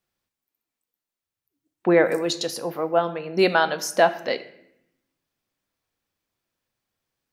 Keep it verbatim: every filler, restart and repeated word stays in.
where it was just overwhelming, the amount of stuff that